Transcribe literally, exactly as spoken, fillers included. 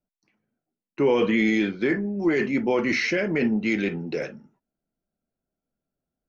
Doedd hi ddim wedi bod eisiau mynd i Lundain.